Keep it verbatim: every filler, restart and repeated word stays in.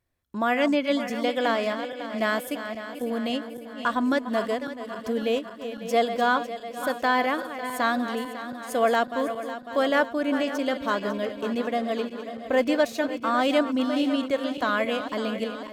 മഴനിഴൽ ജില്ലകളായ നാസിക്, പൂനെ, അഹമ്മദ്നഗർ, ധുലെ, ജൽഗാവ്, സതാര, സാംഗ്ലി, സോളാപൂർ, കോലാപൂരിന്റെ ചില ഭാഗങ്ങൾ എന്നിവിടങ്ങളിൽ പ്രതിവർഷം ആയിരം മില്ലിമീറ്ററിൽ താഴെ അല്ലെങ്കിൽ